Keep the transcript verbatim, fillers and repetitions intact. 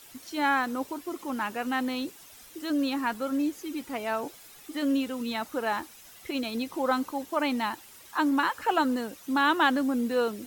दुखुथिया नखरफोरखौ नागारनानै जोंनि हादरनि सिबिथायाव जोंनि रौनियाफोरा थैनायनि खौरांखौ फरायना आं मा खालामनो मा मानो मोन्दों।